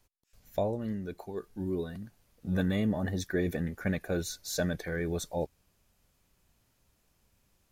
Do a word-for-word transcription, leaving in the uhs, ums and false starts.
Following the court ruling, the name on his grave in Krynica's cemetery was altered.